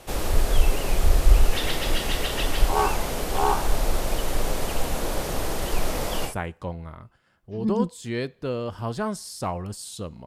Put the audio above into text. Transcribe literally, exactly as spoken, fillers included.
塞工啊，我都觉得好像少了什么。